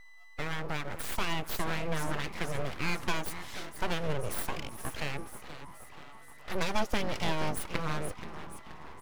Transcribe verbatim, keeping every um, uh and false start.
And I'm sad, so I know when I come in the office that I'm going to be safe, okay? Another thing is, um,